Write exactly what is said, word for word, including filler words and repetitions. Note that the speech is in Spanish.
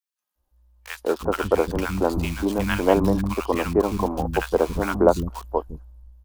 Estas operaciones clandestinas finalmente se conocieron como Operación Black Spot.